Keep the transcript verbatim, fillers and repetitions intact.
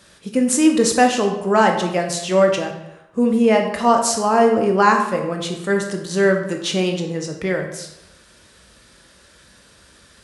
He conceived a special grudge against Georgia, whom he had caught slyly laughing when she first observed the change in his appearance.